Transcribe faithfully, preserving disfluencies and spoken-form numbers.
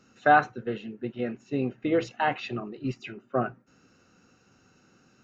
Fast Division began seeing fierce action on the Eastern Front.